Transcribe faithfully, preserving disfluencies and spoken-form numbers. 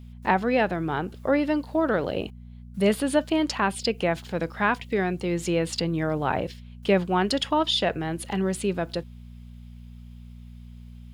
every other month, or even quarterly. This is a fantastic gift for the craft beer enthusiast in your life. Give one to twelve shipments and receive up to